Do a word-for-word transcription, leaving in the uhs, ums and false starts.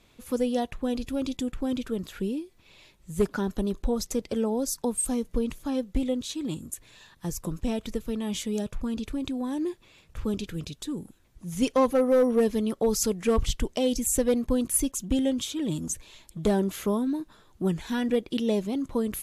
For the year twenty twenty-two twenty twenty-three, the company posted a loss of five point five billion shillings as compared to the financial year twenty twenty-one twenty twenty-two. The overall revenue also dropped to eighty-seven point six billion shillings, down from one hundred eleven point